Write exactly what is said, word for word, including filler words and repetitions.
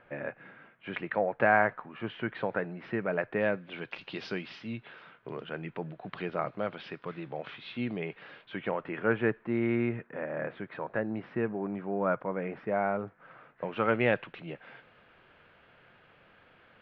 euh, juste les contacts ou juste ceux qui sont admissibles à la T E D, je vais cliquer ça ici. J'en ai pas beaucoup présentement parce que c'est pas des bons fichiers, mais ceux qui ont été rejetés, euh, ceux qui sont admissibles au niveau euh, provincial. Donc, je reviens à tout client.